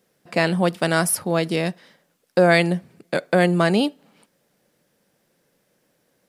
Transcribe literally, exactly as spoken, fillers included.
Hogy van az, hogy earn, earn money,